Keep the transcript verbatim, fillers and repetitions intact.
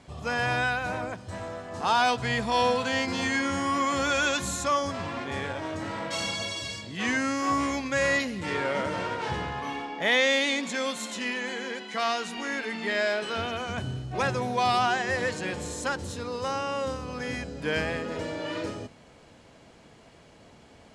There, I'll be holding you so near. You may hear angels cheer, 'cause we're together. Weatherwise, it's such a lovely day.